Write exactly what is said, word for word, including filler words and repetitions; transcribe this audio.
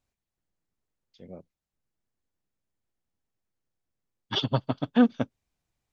제가